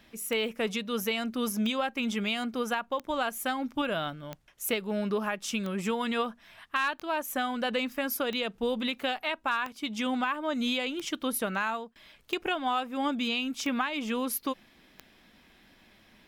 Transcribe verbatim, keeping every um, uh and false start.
cerca de duzentos mil atendimentos à população por ano. Segundo Ratinho Júnior, a atuação da Defensoria Pública é parte de uma harmonia institucional que promove um ambiente mais justo